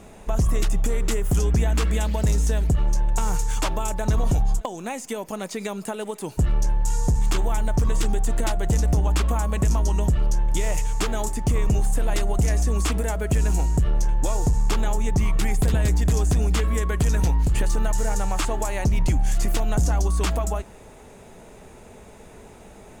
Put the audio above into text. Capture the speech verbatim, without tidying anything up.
State payday flow be and be and born in sem. Ah, about than them. Oh, nice girl, pan a chingam taleboto. You want to finish me to car, but Jennifer, what to pay me, them I wanna. Yeah, when I to came, move, tell I will get soon, see, but I bet you home. Wow, when I your degrees, tell I you do soon, get me a bet you home. Trust on a brand, I'm so why I need you. See, from that side was so power.